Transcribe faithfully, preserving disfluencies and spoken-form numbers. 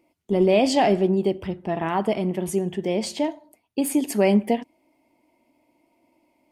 La lescha ei vegnida preparada en versiun tudestga e silsuenter.